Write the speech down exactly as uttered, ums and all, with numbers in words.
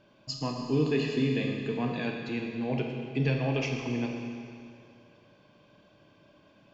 Landsmann Ulrich Wehling gewann er den Nord in der Nordischen Kombination